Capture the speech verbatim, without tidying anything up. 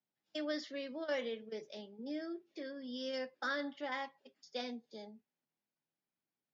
He was rewarded with a new two-year contract extension.